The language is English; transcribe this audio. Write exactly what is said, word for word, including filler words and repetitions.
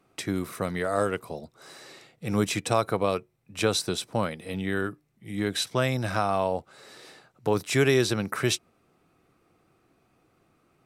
to from your article, in which you talk about just this point, and you're you explain how both Judaism and Christianity